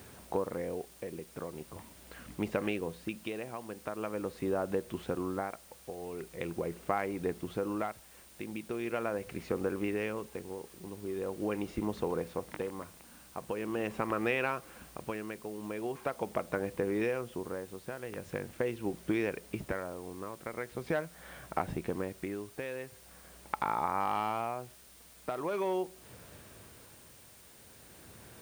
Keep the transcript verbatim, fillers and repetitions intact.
correo electrónico. Mis amigos, si quieres aumentar la velocidad de tu celular o el Wi-Fi de tu celular, te invito a ir a la descripción del video. Tengo unos videos buenísimos sobre esos temas. Apóyenme de esa manera, apóyenme con un me gusta, compartan este video en sus redes sociales, ya sea en Facebook, Twitter, Instagram o una otra red social. Así que me despido de ustedes. Hasta luego.